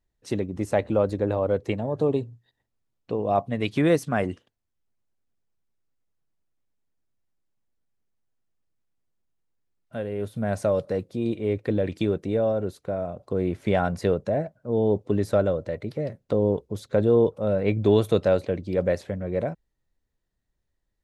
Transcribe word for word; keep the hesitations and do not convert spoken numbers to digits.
अच्छी लगी थी, साइकोलॉजिकल हॉरर थी ना वो थोड़ी। तो आपने देखी हुई है स्माइल? अरे उसमें ऐसा होता है कि एक लड़की होती है और उसका कोई फियांसे होता है, वो पुलिस वाला होता है, ठीक है। तो उसका जो अ, एक दोस्त होता है उस लड़की का, बेस्ट फ्रेंड वगैरह।